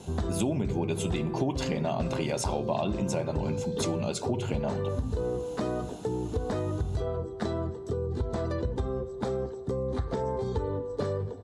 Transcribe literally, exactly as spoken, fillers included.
Somit wurde zudem Co-Trainer Andreas Raubal in seiner neuen Funktion als Co-Trainer.